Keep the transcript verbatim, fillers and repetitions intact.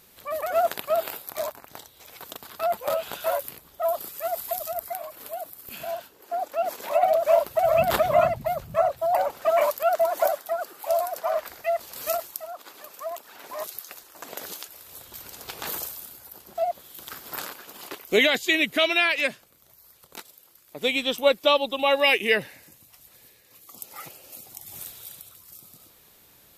I think I seen it coming at you. I think he just went double to my right here.